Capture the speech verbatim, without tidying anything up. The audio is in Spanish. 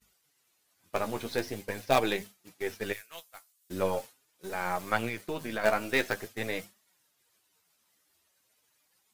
para muchos es impensable y que se le nota lo, la magnitud y la grandeza que tiene